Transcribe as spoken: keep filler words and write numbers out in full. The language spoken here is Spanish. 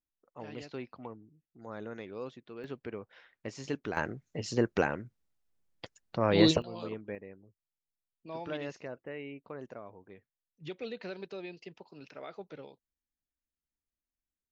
Ya, Aún ya. estoy como en modelo de negocio y todo eso, pero ese es el plan, ese es el plan. Todavía Uy, estamos muy no, en veremos. ¿Tú no, mire, planeas quedarte ahí con el trabajo o qué? yo planeo quedarme todavía un tiempo con el trabajo, pero